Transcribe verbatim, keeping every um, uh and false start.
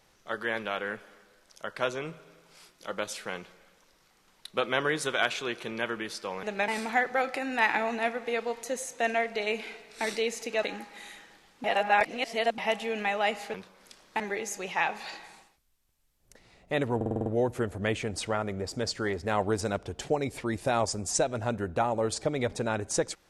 our granddaughter, our cousin, our best friend. But memories of Ashley can never be stolen. I'm heartbroken that I will never be able to spend our day, our days together. I had you in my life for the memories we have. And a reward for information surrounding this mystery has now risen up to twenty-three thousand seven hundred dollars. Coming up tonight at six.